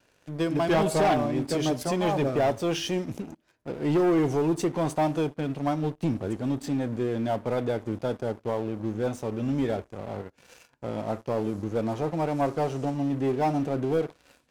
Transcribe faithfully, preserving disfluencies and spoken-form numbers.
de, de mai mulți ani, și ține de piață și e o evoluție constantă pentru mai mult timp, adică nu ține de, neapărat de activitatea actualului guvern sau de numirea actualului guvern. Așa cum a remarcat și domnul Midegan, într-adevăr,